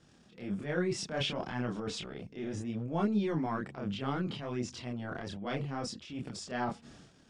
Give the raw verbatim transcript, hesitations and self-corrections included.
a very special anniversary. It was the one-year mark of John Kelly's tenure as White House Chief of Staff.